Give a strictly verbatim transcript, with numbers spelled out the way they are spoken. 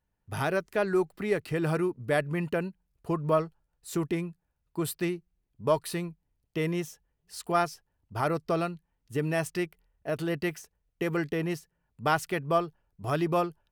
भारतका लोकप्रिय खेलहरू ब्याडमिन्टन, फुटबल, सुटिङ, कुस्ती, बक्सिङ, टेनिस, स्क्वास, भारोत्तोलन, gymnastic, athletics, table tennis, basketball, volleyball